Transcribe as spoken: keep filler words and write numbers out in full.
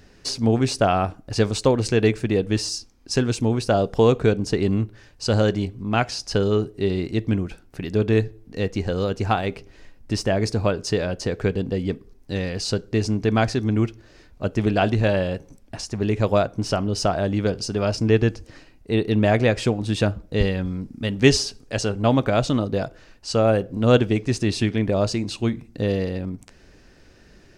Movistar, altså jeg forstår det slet ikke, fordi at hvis selv hvis Movistar havde prøvet at køre den til enden, så havde de max taget øh, et minut, fordi det var det, at de havde, og de har ikke det stærkeste hold til at, til at køre den der hjem. Øh, så det er, sådan, det er max et minut, og det vil aldrig have, altså det vil ikke have rørt den samlede sejr alligevel, så det var sådan lidt et, et, en mærkelig aktion, synes jeg. Øh, men hvis, altså når man gør sådan noget der, så noget af det vigtigste i cykling, det er også ens ry. Øh,